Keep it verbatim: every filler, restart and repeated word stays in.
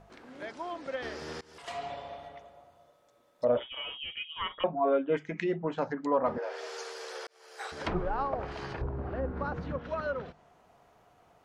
Para mueve el joystick y pulsa círculo rápido. Cuidado, dale espacio, cuadro.